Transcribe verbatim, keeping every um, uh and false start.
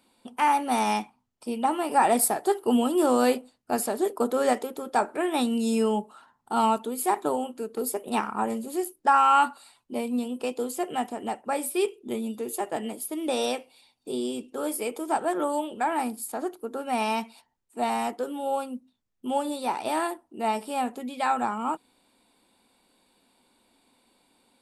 Ai mà, thì đó mới gọi là sở thích của mỗi người. Còn sở thích của tôi là tôi tu tập rất là nhiều ờ, túi xách luôn, từ túi xách nhỏ đến túi xách to, đến những cái túi xách mà thật là basic, đến những túi xách thật là xinh đẹp, thì tôi sẽ thu thập hết luôn. Đó là sở thích của tôi mà. Và tôi mua mua như vậy á là khi nào tôi đi đâu đó.